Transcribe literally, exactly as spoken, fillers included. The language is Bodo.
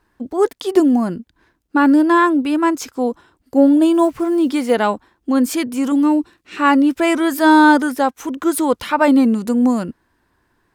जोबोद गिदोंमोन, मानोना आं बे मानसिखौ गंनै न'फोरनि गेजेराव मोनसे दिरुंआव हानिफ्राय रोजा रोजा फुट गोजौआव थाबायनाय नुदोंमोन।